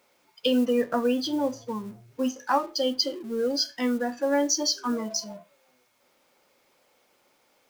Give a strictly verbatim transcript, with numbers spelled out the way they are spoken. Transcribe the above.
in their original form, with outdated rules and references omitted.